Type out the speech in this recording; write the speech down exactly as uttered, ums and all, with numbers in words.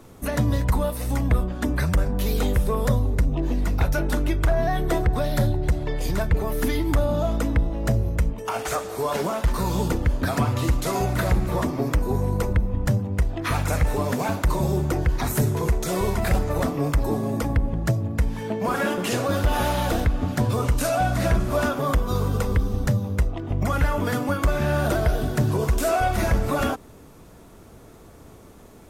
Imekuwa fungo kama kifo, hata tukipenda kweli inakuwa fimbo. Atakuwa wako kama kitoka kwa Mungu, hatakuwa wako asipotoka kwa Mungu. Mwanamke mwema hutoka kwa Mungu, mwanaume mwema hutoka kwa